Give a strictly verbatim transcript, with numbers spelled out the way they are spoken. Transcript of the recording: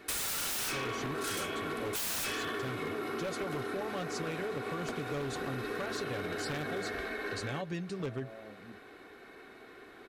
Photo shoots led to open in September. Just over four months later, the first of those unprecedented samples has now been delivered